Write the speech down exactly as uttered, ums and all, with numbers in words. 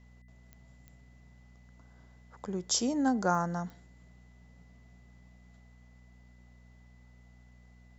включи ноганно